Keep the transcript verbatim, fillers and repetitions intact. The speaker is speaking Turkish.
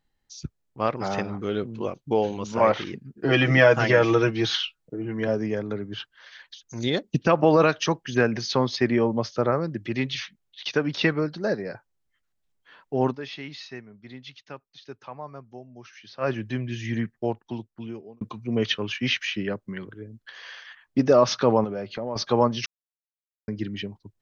Var mı Ha, senin böyle bu, bu olmasaydı var. Ölüm dediğin hangisi? Yadigarları bir. Ölüm Yadigarları bir. Niye? Kitap olarak çok güzeldir son seri olmasına rağmen de birinci f- kitabı ikiye böldüler ya. Orada şeyi hiç sevmiyorum. Birinci kitap işte tamamen bomboş bir şey. Sadece dümdüz yürüyüp hortkuluk buluyor. Onu bulmaya çalışıyor. Hiçbir şey yapmıyorlar yani. Bir de Azkaban'ı belki ama Azkabancı çok girmeyeceğim.